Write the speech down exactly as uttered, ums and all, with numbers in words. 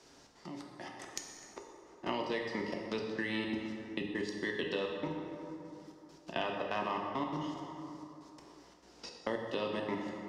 Now we'll take some canvas green, get your spirit dub, add that on, start dubbing.